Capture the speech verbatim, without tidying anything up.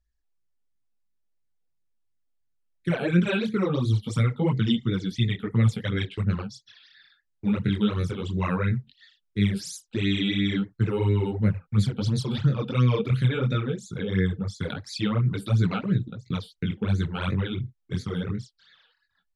Claro, eran reales, pero los, los pasaron como películas de cine. Creo que van a sacar, de hecho, una más. Una película más de los Warren. Este, pero bueno, no sé, pasamos a otro, otro, otro género tal vez. Eh, no sé, acción. ¿Ves las de Marvel? Las, las películas de Marvel, eso de héroes.